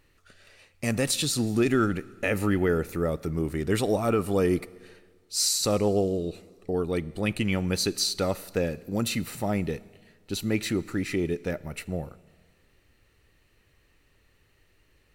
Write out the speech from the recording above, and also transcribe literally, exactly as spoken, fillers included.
And that's just littered everywhere throughout the movie. There's a lot of like subtle or like blink and you'll miss it stuff that once you find it, just makes you appreciate it that much more.